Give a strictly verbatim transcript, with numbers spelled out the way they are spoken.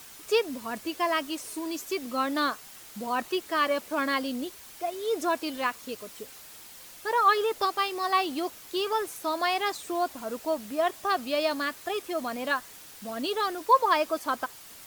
उचित भर्तीका लागि सुनिश्चित गर्न भर्ती कार्यप्रणाली निकै जटिल राखिएको थियो, तर अहिले तपाईँ मलाई यो केवल समय र स्रोतहरूको व्यर्थ व्यय मात्रै थियो भनेर भनिरहनु पो भएको छ त।